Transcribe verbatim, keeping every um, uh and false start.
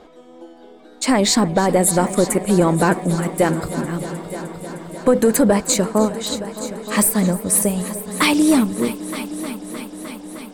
چند شب بعد از وفات پیامبر اومد دم خونم با دو تا بچه هاش، حسن و حسین. علی هم بود.